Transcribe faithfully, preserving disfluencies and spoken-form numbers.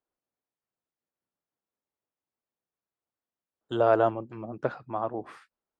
لا لا، من- منتخب معروف.